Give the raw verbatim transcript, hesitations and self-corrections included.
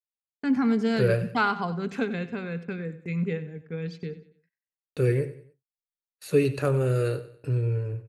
但他们真的留对。下了好多特别特别特别经典的歌曲。对，所以他们嗯。